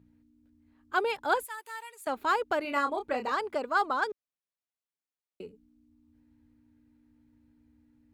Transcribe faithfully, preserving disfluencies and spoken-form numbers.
અમે અસાધારણ સફાઈ પરિણામો પ્રદાન કરવામાં